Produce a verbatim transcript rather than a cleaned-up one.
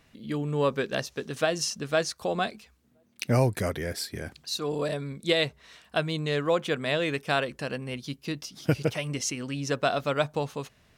you'll know about this, but the Viz, the Viz comic. Oh God, yes, yeah. So um, yeah, I mean uh, Roger Melly, the character in there, you could you could kind of say Lee's a bit of a rip off of.